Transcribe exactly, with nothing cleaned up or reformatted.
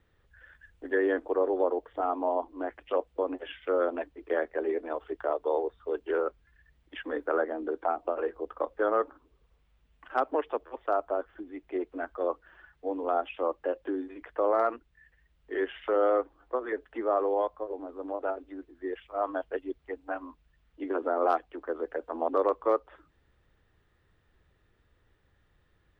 Ugye ilyenkor a rovarok száma megcsappan, és nekik el kell érni Afrikába ahhoz, hogy ismét elegendő táplálékot kapjanak. Hát most a paszáták, füzikéknek a vonulása tetőzik talán, és azért kiváló alkalom ez a madárgyűrűzésre, mert egyébként nem igazán látjuk ezeket a madarakat.